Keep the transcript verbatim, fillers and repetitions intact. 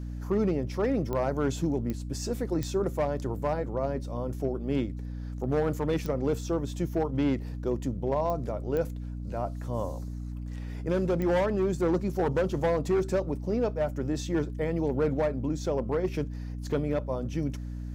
recruiting and training drivers who will be specifically certified to provide rides on Fort Meade. For more information on Lyft service to Fort Meade, go to blog dot lyft dot com. In M W R news, they're looking for a bunch of volunteers to help with cleanup after this year's annual Red, White, and Blue celebration. It's coming up on June twentieth.